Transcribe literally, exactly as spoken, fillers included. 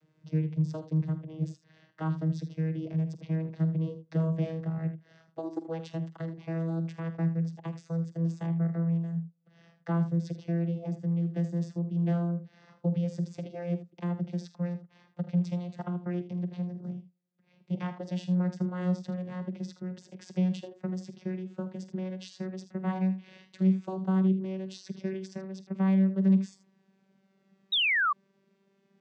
Security consulting companies, Gotham Security and its parent company, Go Vanguard, both of which have unparalleled track records of excellence in the cyber arena. Gotham Security, as the new business will be known, will be a subsidiary of Abacus Group, but continue to operate independently. The acquisition marks a milestone in Abacus Group's expansion from a security-focused managed service provider to a full-bodied managed security service provider with an ex-